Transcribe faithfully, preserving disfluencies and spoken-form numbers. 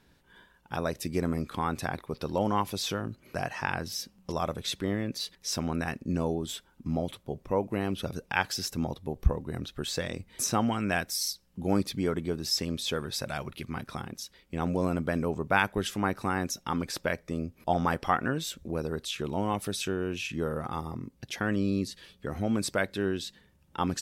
I like to get them in contact with the loan officer that has a lot of experience, someone that knows multiple programs, who has access to multiple programs per se, someone that's going to be able to give the same service that I would give my clients. You know, I'm willing to bend over backwards for my clients. I'm expecting all my partners, whether it's your loan officers, your um, attorneys, your home inspectors, I'm